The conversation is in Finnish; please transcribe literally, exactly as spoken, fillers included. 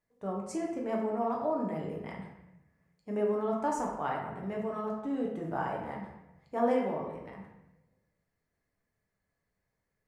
Mutta silti me voin olla onnellinen ja me voin olla tasapainoinen, me voin olla tyytyväinen ja levollinen.